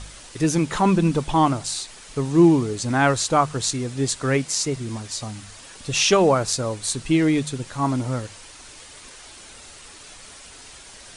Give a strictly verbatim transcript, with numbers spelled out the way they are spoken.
It is incumbent upon us, the rulers and aristocracy of this great city, my son, to show ourselves superior to the common herd.